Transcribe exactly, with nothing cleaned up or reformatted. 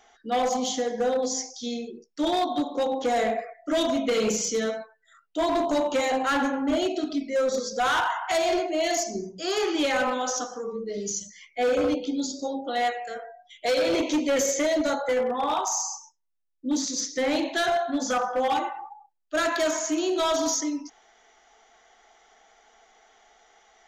nós enxergamos que todo qualquer providência, todo qualquer alimento que Deus nos dá, é Ele mesmo. Ele é a nossa providência. É Ele que nos completa. É Ele que, descendo até nós, nos sustenta, nos apoia, para que assim nós o sintamos.